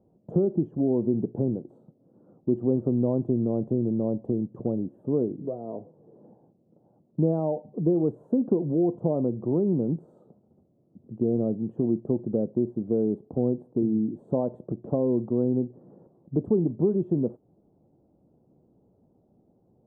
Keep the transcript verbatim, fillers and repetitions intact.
Turkish War of Independence, which went from nineteen nineteen to nineteen twenty-three. Wow. Now, there were secret wartime agreements. Again, I'm sure we've talked about this at various points. The Sykes-Picot Agreement between the British and the